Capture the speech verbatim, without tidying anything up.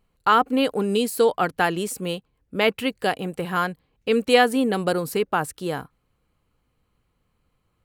آپ نے انیس سو اڈتالیس میں میٹرک کا امتحان امتیازی نمبروں سے پاس کیا۔